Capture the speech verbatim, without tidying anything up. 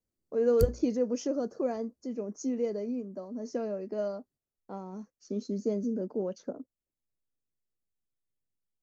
我觉得我的体质不适合突然这种剧烈的运动，它需要有一个啊、呃循序渐进的过程。